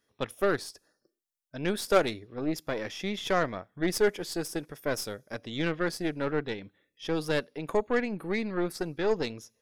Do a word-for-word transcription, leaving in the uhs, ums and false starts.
But first, a new study released by Ashish Sharma, Research Assistant Professor at the University of Notre Dame, shows that incorporating green roofs in buildings